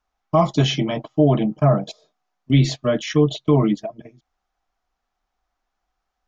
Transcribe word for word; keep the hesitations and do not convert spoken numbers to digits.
After she met Ford in Paris, Rees wrote short stories under his